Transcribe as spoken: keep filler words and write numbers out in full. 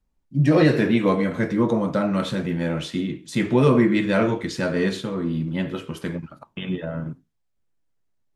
Yo ya te digo, mi objetivo como tal no es el dinero en sí. Si puedo vivir de algo que sea de eso y mientras pues tengo una familia.